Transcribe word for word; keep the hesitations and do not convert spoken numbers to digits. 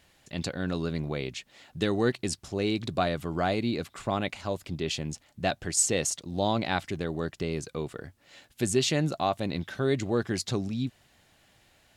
and to earn a living wage. Their work is plagued by a variety of chronic health conditions that persist long after their workday is over. Physicians often encourage workers to leave